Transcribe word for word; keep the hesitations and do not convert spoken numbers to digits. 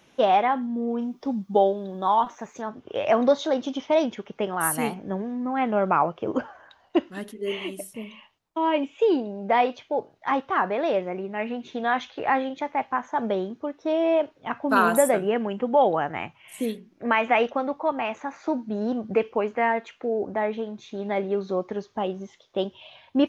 era muito bom. Nossa, assim, é um doce de leite diferente o que tem lá, sim, né? Não, não é normal aquilo. Ai, que delícia. Ai, sim, daí, tipo, aí tá, beleza, ali na Argentina acho que a gente até passa bem, porque a comida passa. Dali é muito boa, né? Sim. Mas aí quando começa a subir, depois da, tipo, da Argentina ali, os outros países que tem, me